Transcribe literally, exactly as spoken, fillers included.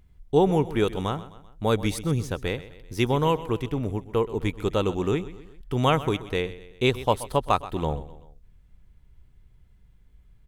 অ’ মোৰ প্ৰিয়তমা, মই বিষ্ণু হিচাপে জীৱনৰ প্ৰতিটো মুহূৰ্তৰ অভিজ্ঞতা ল'বলৈ তোমাৰ সৈতে এই ষষ্ঠ পাকটো লওঁ।